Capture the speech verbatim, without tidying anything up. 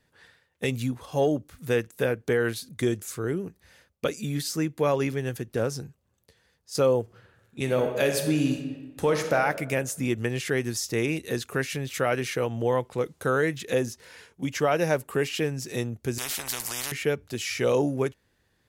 And you hope that that bears good fruit, but you sleep well even if it doesn't. So, you know, as we push back against the administrative state, as Christians try to show moral courage, as we try to have Christians in positions of leadership to show what